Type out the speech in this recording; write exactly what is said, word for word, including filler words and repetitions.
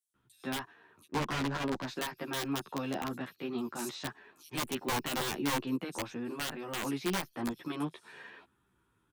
joka oli halukas lähtemään matkoille Albertinin kanssa heti kun tämä jonkin tekosyyn varjolla olisi jättänyt minut.